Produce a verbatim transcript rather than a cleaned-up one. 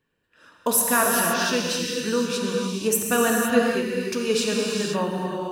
Oskarża, szydzi, bluźni, jest pełen pychy, czuje się równy Bogu.